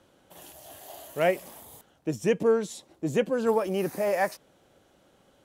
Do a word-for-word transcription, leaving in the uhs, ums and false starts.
right? The zippers, the zippers are what you need to pay extra.